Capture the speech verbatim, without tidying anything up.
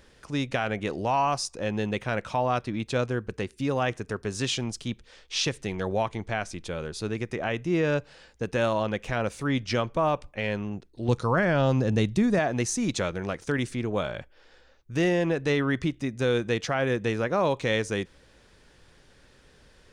kind of get lost, and then they kind of call out to each other, but they feel like that their positions keep shifting. They're walking past each other. So they get the idea that they'll, on the count of three, jump up and look around, and they do that, and they see each other like thirty feet away. Then they repeat the, the they try to, they're like, oh, okay. So they